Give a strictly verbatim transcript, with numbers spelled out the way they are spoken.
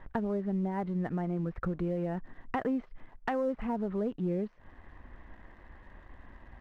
I've always imagined that my name was Cordelia. At least, I always have of late years.